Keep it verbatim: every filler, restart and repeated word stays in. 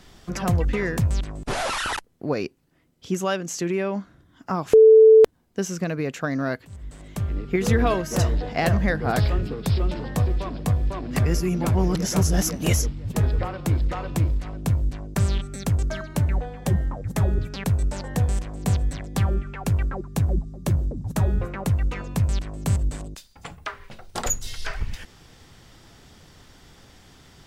Tom Lapeer. Wait, he's live in studio? Oh, f- this is going to be a train wreck. Here's your host, Adam Hairhawk. Yes.